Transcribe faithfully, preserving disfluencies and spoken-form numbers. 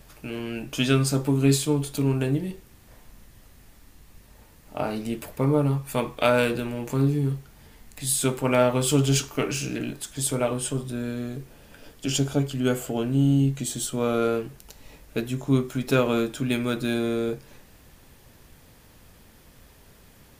Hum, tu veux dire dans sa progression tout au long de l'animé? Ah, il y est pour pas mal, hein. Enfin, ah, de mon point de vue, hein. Que ce soit pour la ressource de chakra, que ce soit la ressource de, de chakra qu'il lui a fourni, que ce soit euh, bah, du coup plus tard euh, tous les modes. euh,